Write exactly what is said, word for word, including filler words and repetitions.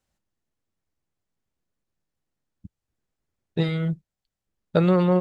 Sim. Eu não,